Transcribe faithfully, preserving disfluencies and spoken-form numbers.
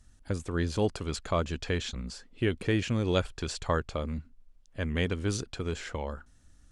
As the result of his cogitations, he occasionally left his tartan and made a visit to the shore.